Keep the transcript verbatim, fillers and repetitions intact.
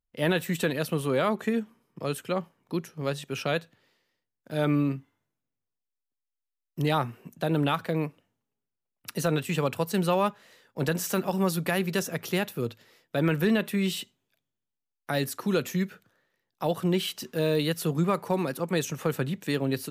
er natürlich dann erstmal so, ja, okay, alles klar, gut, weiß ich Bescheid. Ähm, ja, dann im Nachgang ist er natürlich aber trotzdem sauer. Und dann ist es dann auch immer so geil, wie das erklärt wird. Weil man will natürlich als cooler Typ auch nicht äh, jetzt so rüberkommen, als ob man jetzt schon voll verliebt wäre und jetzt